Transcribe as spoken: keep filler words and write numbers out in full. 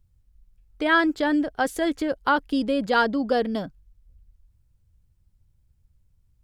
ध्यानचंद असल च हाकी दे जादूगर न।